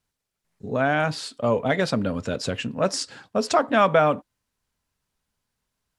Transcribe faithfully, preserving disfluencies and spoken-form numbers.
Last, oh, I guess I'm done with that section. Let's let's talk now about